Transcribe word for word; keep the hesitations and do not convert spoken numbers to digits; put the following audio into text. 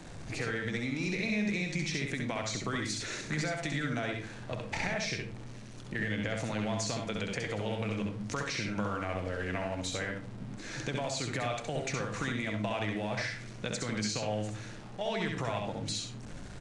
They carry everything you need and anti-chafing boxer briefs, because after your night of passion, you're going to definitely want something to take a little bit of the friction burn out of there, you know what I'm saying? They've also got ultra premium body wash that's going to solve all your problems